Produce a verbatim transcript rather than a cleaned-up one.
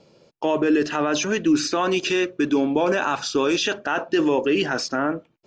قابل توجه دوستانی که به دنبال افزایش قد واقعی هستند